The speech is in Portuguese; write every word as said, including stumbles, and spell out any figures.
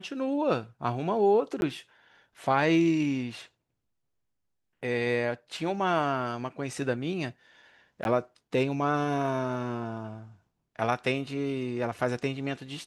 continua, arruma outros, faz. é, tinha uma, uma conhecida minha, ela tem uma. Ela atende, ela faz atendimento de